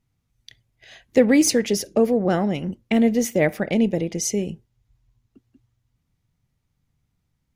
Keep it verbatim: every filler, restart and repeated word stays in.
The research is overwhelming and it is there for anybody to see.